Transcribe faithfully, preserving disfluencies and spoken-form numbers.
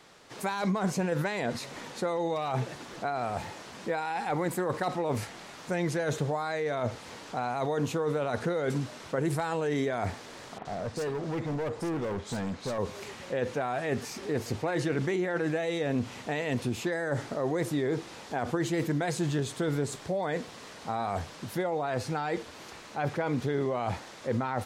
five months in advance. So, uh, uh, yeah, I went through a couple of things as to why uh, uh, I wasn't sure that I could, but he finally uh, uh, said we can work through those things. So it, uh, it's it's a pleasure to be here today and, and to share uh, with you. I appreciate the messages to this point. Uh, Phil, last night, I've come to uh, admire